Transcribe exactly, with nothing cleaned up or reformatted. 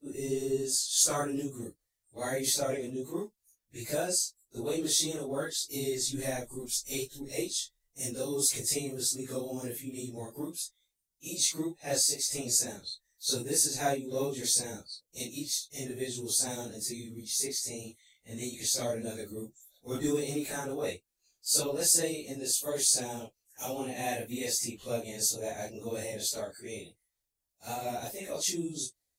is start a new group. Why are you starting a new group? Because the way Machina works is you have groups A through H, and those continuously go on if you need more groups. Each group has sixteen sounds. So this is how you load your sounds in each individual sound until you reach sixteen, and then you can start another group or do it any kind of way. So let's say in this first sound, I want to add a V S T plugin so that I can go ahead and start creating. Uh, I think I'll choose